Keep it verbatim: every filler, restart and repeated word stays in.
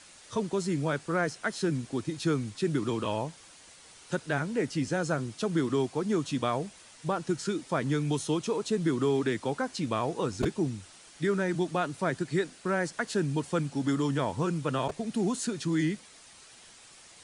Không có gì ngoài price action của thị trường trên biểu đồ đó. Thật đáng để chỉ ra rằng trong biểu đồ có nhiều chỉ báo, bạn thực sự phải nhường một số chỗ trên biểu đồ để có các chỉ báo ở dưới cùng. Điều này buộc bạn phải thực hiện price action một phần của biểu đồ nhỏ hơn và nó cũng thu hút sự chú ý